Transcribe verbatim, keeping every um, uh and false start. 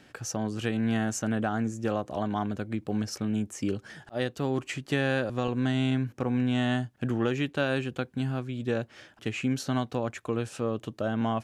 Samozřejmě se nedá nic dělat, ale máme takový pomyslný cíl. A je to určitě velmi pro mě důležité, že ta kniha vyjde. Těším se na to, ačkoliv to téma